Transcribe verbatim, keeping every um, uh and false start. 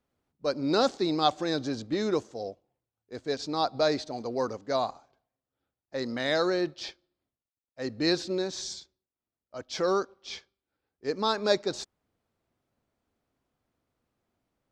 But nothing, my friends, is beautiful if it's not based on the Word of God. A marriage, a business, a church, it might make us